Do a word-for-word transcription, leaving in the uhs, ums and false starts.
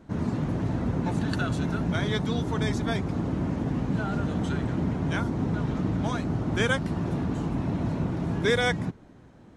Op vliegtuig zitten. Ben je doel voor deze week? Ja, dat ook zeker. Ja? Ja, mooi. Dirk? Dirk?